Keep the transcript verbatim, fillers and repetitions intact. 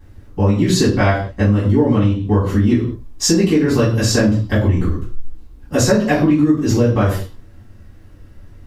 while you sit back and let your money work for you. Syndicators like Ascent Equity Group. Ascent Equity Group is led by